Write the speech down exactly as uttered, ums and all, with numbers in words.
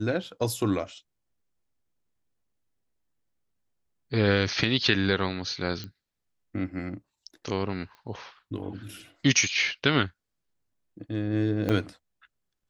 Ler, Asurlar. Ee, Fenikeliler olması lazım. Hı hı. Doğru mu? Of. Doğrudur. üç üç değil mi? Ee, evet.